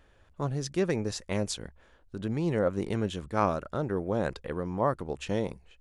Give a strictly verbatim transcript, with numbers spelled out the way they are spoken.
On his giving this answer, the demeanor of the image of God underwent a remarkable change.